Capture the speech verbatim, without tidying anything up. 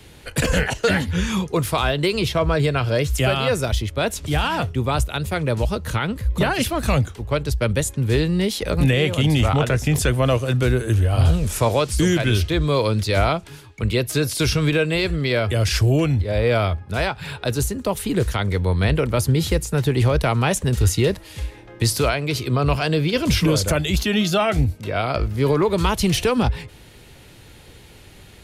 Und vor allen Dingen, ich schau mal hier nach rechts ja. bei dir, Saschi Spatz. Ja. Du warst Anfang der Woche krank. Konntest, ja, ich war krank. Du konntest beim besten Willen nicht irgendwie. Nee, ging nicht. Montag, Dienstag waren auch ja, verrotzt und keine Stimme und ja. Und jetzt sitzt du schon wieder neben mir. Ja, schon. Ja, ja. Naja, also es sind doch viele krank im Moment. Und was mich jetzt natürlich heute am meisten interessiert, bist du eigentlich immer noch eine Virenschleuder? Das kann ich dir nicht sagen. Ja, Virologe Martin Stürmer.